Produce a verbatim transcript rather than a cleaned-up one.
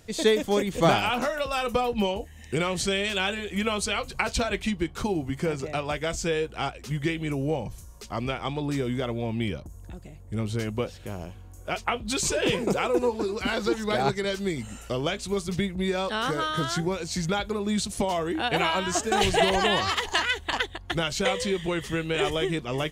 It's Shade forty-five. Now, I heard a lot about Mo. You know what I'm saying? I didn't. You know what I'm saying? I, I try to keep it cool because, okay. I, like I said, I, you gave me the warmth. I'm not. I'm a Leo. You got to warm me up. Okay. You know what I'm saying? But Sky. I, I'm just saying. I don't know. How's everybody Sky. looking at me? Alexa wants to beat me up because uh-huh. she wants. She's not gonna leave Safari, uh-huh. and I understand what's going on. Now, shout out to your boyfriend, man. I like it. I like.